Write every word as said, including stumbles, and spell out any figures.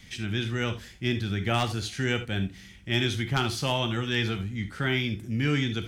of Israel into the Gaza Strip, and and as we kind of saw in the early days of Ukraine, millions of